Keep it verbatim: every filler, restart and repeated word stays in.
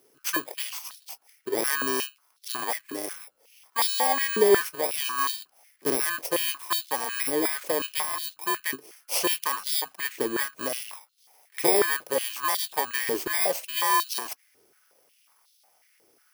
two questions, but I need some help now. My mom knows why you, but I'm playing prison and my life on Donnie couldn't seek and help with the wreck now. Phone repairs, medical bills, lost wages.